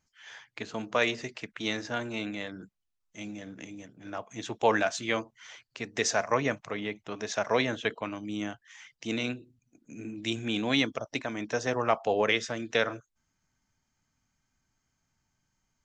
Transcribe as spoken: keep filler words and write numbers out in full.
que son países que piensan en el, en el, en el- en la- en su población, que desarrollan proyectos, desarrollan su economía, tienen, mm, disminuyen prácticamente a cero la pobreza interna.